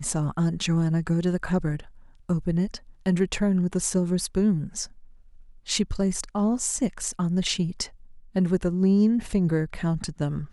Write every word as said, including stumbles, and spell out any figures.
I saw Aunt Joanna go to the cupboard, open it, and return with the silver spoons. She placed all six on the sheet, and with a lean finger counted them.